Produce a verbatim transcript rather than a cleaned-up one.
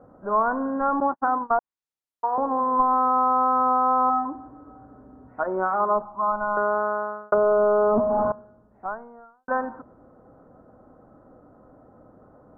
أن محمد رسول الله. حي على الصلاة. حي على الفلاح.